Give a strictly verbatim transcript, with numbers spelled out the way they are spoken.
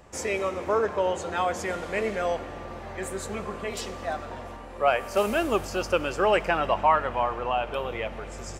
Seeing on the verticals, and now I see on the mini mill, is this lubrication cabinet. Right, so the MinLube system is really kind of the heart of our reliability efforts. This is